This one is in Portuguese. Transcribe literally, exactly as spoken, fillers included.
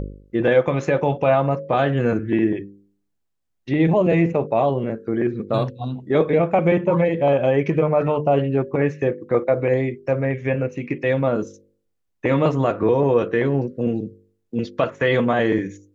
E daí eu comecei a acompanhar umas páginas de, de rolê em São Paulo, né? Turismo e tal. Uhum. E eu, eu acabei também, é, aí que deu mais vontade de eu conhecer, porque eu acabei também vendo assim que tem umas, tem umas lagoas, tem um, um- uns passeios mais.